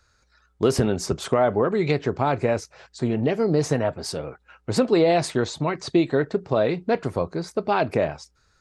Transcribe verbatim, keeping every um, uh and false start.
Listen and subscribe wherever you get your podcasts so you never miss an episode. Or simply ask your smart speaker to play Metrofocus, the podcast.